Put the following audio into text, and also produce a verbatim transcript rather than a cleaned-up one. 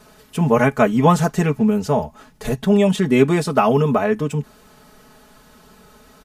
좀 뭐랄까 이번 사태를 보면서 대통령실 내부에서 나오는 말도 좀